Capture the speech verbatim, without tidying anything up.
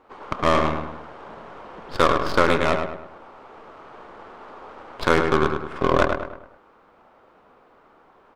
Um, so starting up, sorry for the for